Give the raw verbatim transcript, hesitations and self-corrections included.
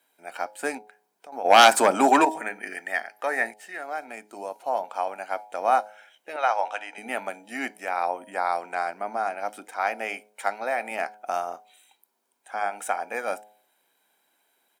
นะครับซึ่งต้องบอกว่าส่วนลูกๆคนอื่นๆเนี่ยก็ยังเชื่อมั่นในตัวพ่อของเขานะครับแต่ว่าเรื่องราวของคดีนี้เนี่ยมันยืดยาวยาวนานมากๆนะครับสุดท้ายในครั้งแรกเนี่ยทางศาลได้